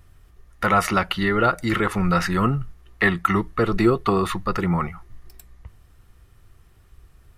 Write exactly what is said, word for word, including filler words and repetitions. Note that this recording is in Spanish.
Tras la quiebra y refundación, el club perdió todo su patrimonio.